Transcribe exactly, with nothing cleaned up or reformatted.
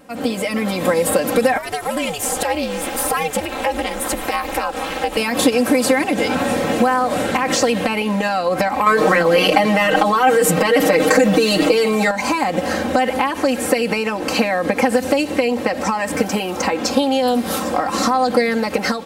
These energy bracelets, but there, are there really any studies, scientific evidence to back up that they actually increase your energy? Well, actually, Betty, no, there aren't really, and that a lot of this benefit could be in your head, but athletes say they don't care, because if they think that products containing titanium or a hologram that can help